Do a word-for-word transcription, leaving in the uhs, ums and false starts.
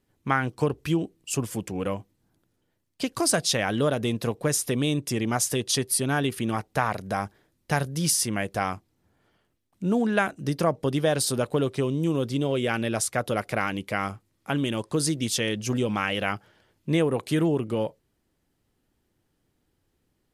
ma ancor più sul futuro. Che cosa c'è allora dentro queste menti rimaste eccezionali fino a tarda, tardissima età? Nulla di troppo diverso da quello che ognuno di noi ha nella scatola cranica, almeno così dice Giulio Maira, neurochirurgo